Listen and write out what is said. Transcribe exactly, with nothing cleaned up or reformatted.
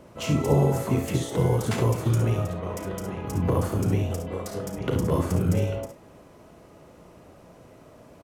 You off if you start to buffer me, buffer me, don't buffer me.